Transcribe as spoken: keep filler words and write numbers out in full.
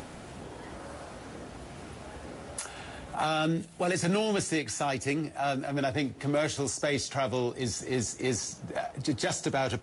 Um, well, it's enormously exciting. Um, I mean, I think commercial space travel is is is uh, just about a